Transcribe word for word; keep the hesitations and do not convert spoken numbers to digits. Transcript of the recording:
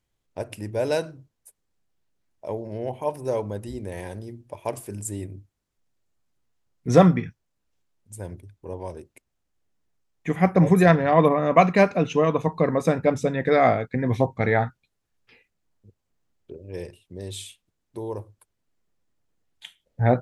هات لي بلد او محافظة او مدينة يعني بحرف الزين. زامبيا. زامبيا، برافو عليك. شوف حتى المفروض يعني اقعد أنا بعد كده اتقل شويه، اقعد افكر مثلا كام ثانيه كده كاني بفكر يعني. شغال، ماشي. دورك. هات